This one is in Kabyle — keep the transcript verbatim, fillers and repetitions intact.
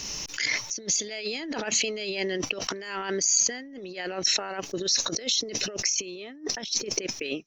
Ttmeslayen ɣef yinayen n tuqqna amessas mgal aḍfar akked useqdac n iproksiyen H T T P.